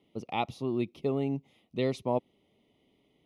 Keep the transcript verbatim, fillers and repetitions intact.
was absolutely killing their small